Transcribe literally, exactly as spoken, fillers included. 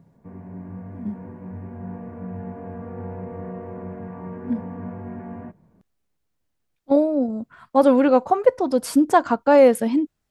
음. 음. 어, 맞아. 우리가 컴퓨터도 진짜 가까이에서